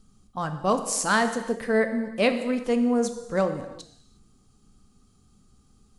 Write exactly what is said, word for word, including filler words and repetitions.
On both sides of the curtain, everything was brilliant.